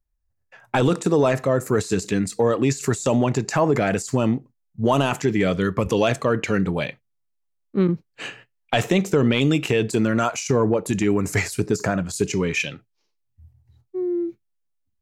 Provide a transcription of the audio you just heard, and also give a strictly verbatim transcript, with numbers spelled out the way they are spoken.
I looked to the lifeguard for assistance, or at least for someone to tell the guy to swim one after the other, but the lifeguard turned away. Mm. I think they're mainly kids and they're not sure what to do when faced with this kind of a situation. Mm.